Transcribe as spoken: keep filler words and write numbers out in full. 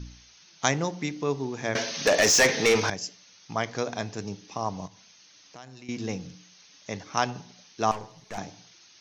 I know people who have the exact name as Michael Anthony Palmer, Tan Lee Leng, and Han Lao Dai.